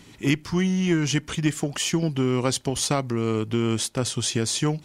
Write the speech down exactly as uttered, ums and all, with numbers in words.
Et puis, euh, j'ai pris des fonctions de responsable de cette association